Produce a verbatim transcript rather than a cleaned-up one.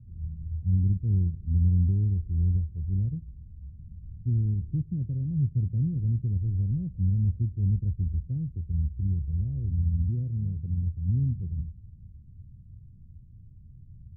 a un grupo de, de merenderos y de ollas populares, que, que es una tarea más de cercanía con esto de las Fuerzas Armadas, como lo hemos hecho en otras circunstancias, en el frío polar, en el invierno, con el alojamiento, con el